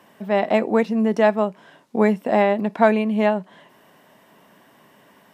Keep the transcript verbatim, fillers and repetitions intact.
Uh, Outwitting the Devil with uh, Napoleon Hill.